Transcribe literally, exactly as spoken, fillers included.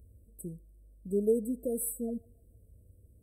de l'éducation